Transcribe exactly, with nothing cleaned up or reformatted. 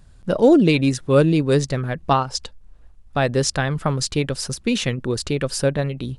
The old lady's worldly wisdom had passed, by this time from a state of suspicion to a state of certainty.